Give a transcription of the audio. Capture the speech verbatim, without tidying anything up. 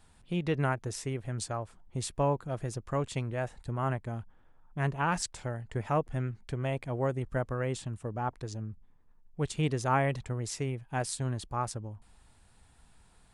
He did not deceive himself. He spoke of his approaching death to Monica, and asked her to help him to make a worthy preparation for baptism, which he desired to receive as soon as possible.